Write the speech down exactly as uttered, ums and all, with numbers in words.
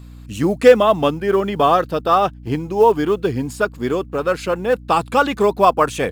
યુ.કે.માં મંદિરોની બહાર થતા હિન્દુઓ વિરુદ્ધ હિંસક વિરોધ પ્રદર્શનને તાત્કાલિક રોકવા પડશે.